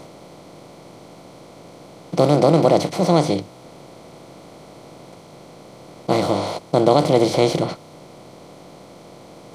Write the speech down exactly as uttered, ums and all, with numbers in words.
너는 너는 머리 아주 풍성하지. 아이고, 난 너 같은 애들이 제일 싫어.